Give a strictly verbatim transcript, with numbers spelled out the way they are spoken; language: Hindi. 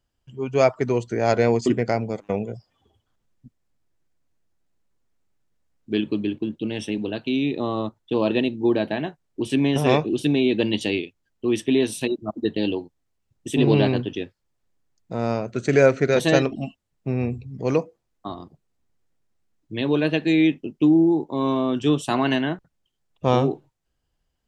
जो जो आपके दोस्त आ रहे हैं वो उसी में काम कर रहे होंगे। बिल्कुल बिल्कुल, तूने सही बोला कि अ, जो ऑर्गेनिक गुड़ आता है ना, उसी में से हाँ। उसी में ये करने चाहिए। तो इसके लिए सही भाव देते हैं लोग, इसलिए बोल रहा था हम्म। तुझे। हाँ तो चलिए फिर अच्छा वैसे, न- हम्म बोलो। हाँ, मैं बोल रहा था कि तू अ, जो सामान है ना, वो हाँ।